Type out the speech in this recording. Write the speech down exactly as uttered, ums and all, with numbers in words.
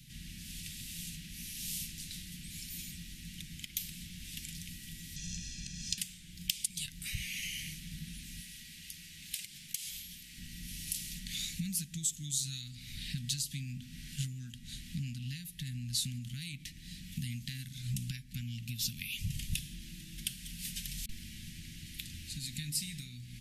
Once the two screws uh, have just been rolled, one on the left and this one on the right, the entire back panel gives away. So as you can see, the